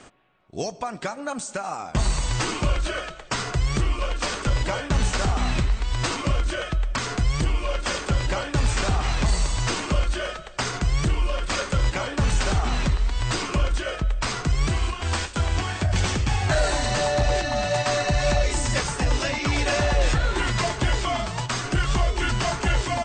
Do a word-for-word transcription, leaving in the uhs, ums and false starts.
오빤 강남스타일 강남스타일